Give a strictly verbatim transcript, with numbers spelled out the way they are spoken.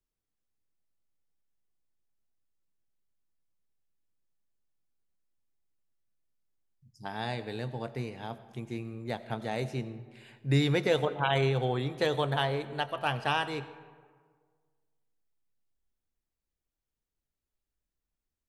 ใช่เป็นเรื่องปกติครับจริงๆอยากทำใจให้ชินดีไม่เจอคนไทยโหยิ่งเจอคนไทยนักก็ต่างชาติอีก